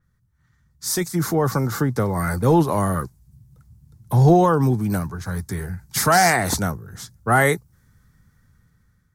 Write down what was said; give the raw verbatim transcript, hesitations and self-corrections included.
sixty-four from the free throw line. Those are horror movie numbers right there. Trash numbers, right?